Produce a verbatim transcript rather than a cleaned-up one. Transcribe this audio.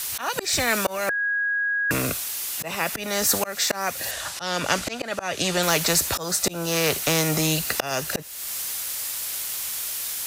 I'll be sharing more the happiness workshop. Um, I'm thinking about even like just posting it in the uh,